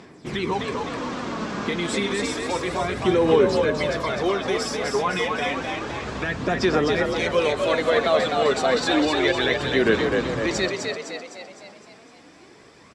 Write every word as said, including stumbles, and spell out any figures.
Three hook. Can you see this? forty-five kilovolts. That means if I hold this at one end and that touches a live cable of forty-five thousand volts, I still won't get electrocuted. This is